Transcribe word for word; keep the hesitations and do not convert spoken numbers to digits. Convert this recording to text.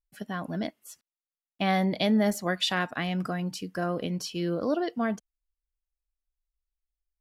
without limits. And in this workshop, I am going to go into a little bit more